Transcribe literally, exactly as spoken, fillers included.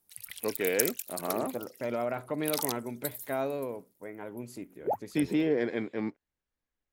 Ok, ajá. Pero, pero habrás comido con algún pescado en algún sitio. Estoy sí, seguro. sí, en, en, en,